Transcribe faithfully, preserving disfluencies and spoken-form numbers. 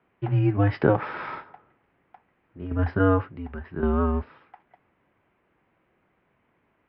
Need my stuff. Need my stuff. Need my stuff.